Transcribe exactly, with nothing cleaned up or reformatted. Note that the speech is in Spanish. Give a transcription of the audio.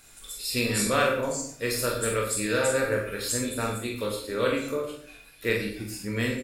Sin embargo, estas velocidades representan picos teóricos que difícilmente